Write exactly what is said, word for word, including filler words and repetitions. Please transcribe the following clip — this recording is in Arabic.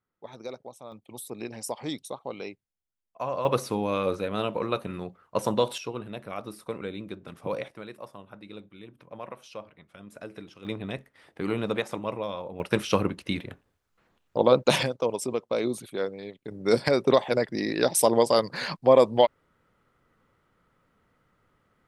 واحد جالك مثلًا في نُص الليل هيصحّيك صح والّا إيه؟ اه اه بس هو زي ما انا بقول لك انه اصلا ضغط الشغل هناك عدد السكان قليلين جدا، فهو ايه احتماليه اصلا حد يجي لك بالليل بتبقى مره في الشهر يعني، فاهم؟ سالت اللي شغالين هناك فيقولوا لي ان ده بيحصل مره او مرتين في الشهر بالكتير يعني. والله أنت أنت ونصيبك بقى يا يوسف يعني يمكن تروح هناك يحصل مثلًا مرض